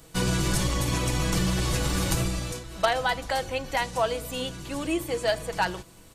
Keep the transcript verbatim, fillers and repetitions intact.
biomedical think tank policy Curie से से ताल्लुक